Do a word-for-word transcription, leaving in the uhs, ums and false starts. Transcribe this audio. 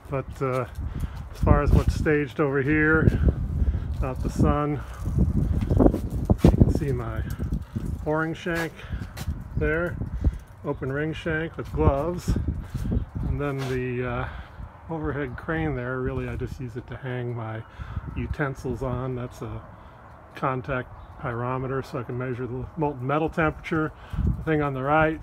But uh, as far as what's staged over here, out the sun, you can see my O-ring shank there, open ring shank with gloves, and then the uh, overhead crane there, really I just use it to hang my utensils on. That's a contact pyrometer so I can measure the molten metal temperature. The thing on the right